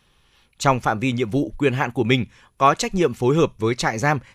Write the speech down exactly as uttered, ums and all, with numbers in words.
Trong phạm vi nhiệm vụ, quyền hạn của mình, có trách nhiệm phối hợp với trại giam